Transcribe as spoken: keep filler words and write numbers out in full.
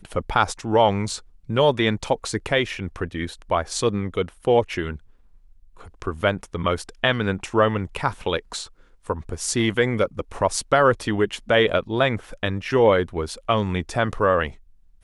for past wrongs, nor the intoxication produced by sudden good fortune, could prevent the most eminent Roman Catholics from perceiving that the prosperity which they at length enjoyed was only temporary.